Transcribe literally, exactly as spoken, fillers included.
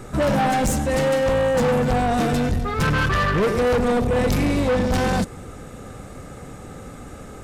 de la espera, porque no creí en la